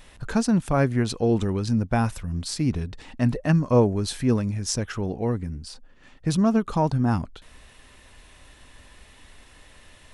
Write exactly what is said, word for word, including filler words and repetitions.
A cousin five years older was in the bathroom, seated, and M O was feeling his sexual organs. His mother called him out.